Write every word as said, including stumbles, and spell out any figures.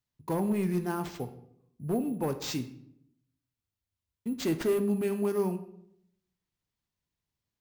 nke ọnwa iri n'afọ bụ ụbọchị ncheta emume nnwere onwe